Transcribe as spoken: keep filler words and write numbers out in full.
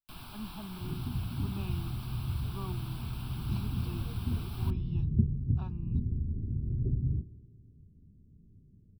yng Nghymru wneud rhwng chydig fwy yn